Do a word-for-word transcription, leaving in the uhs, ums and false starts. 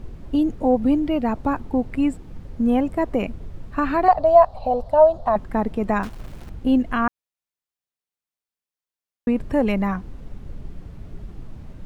ᱤᱧ ᱳᱵᱷᱮᱱ ᱨᱮ ᱨᱟᱯᱟᱜ ᱠᱩᱠᱤᱡ ᱧᱮᱞ ᱠᱟᱛᱮ ᱦᱟᱦᱟᱲᱟᱜ ᱨᱮᱭᱟᱜ ᱦᱮᱞᱠᱟᱣᱤᱧ ᱟᱴᱠᱟᱨ ᱠᱮᱫᱟ ᱾ ᱤᱧ ᱟᱨ ᱵᱤᱨᱛᱷᱟᱹ ᱞᱮᱱᱟ ᱾